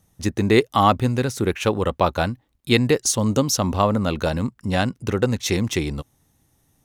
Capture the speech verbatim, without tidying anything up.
രാജ്യത്തിന്റെ ആഭ്യന്തര സുരക്ഷ ഉറപ്പാക്കാൻ എന്റെ സ്വന്തം സംഭാവന നൽകാനും ഞാൻ ദൃഢനിശ്ചയം ചെയ്യുന്നു.